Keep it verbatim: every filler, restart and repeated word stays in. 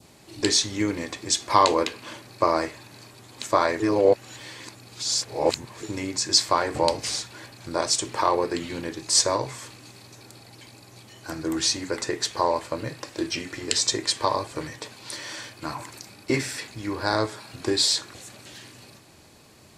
This unit is powered by five kilovolts. All it needs is five volts, and that's to power the unit itself. And the receiver takes power from it, the G P S takes power from it. Now, if you have this